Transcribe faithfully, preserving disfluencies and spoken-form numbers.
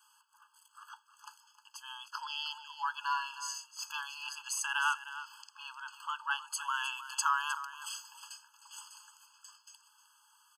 It's very clean, organized, it's very easy to set up, be able to plug right into my guitar amp.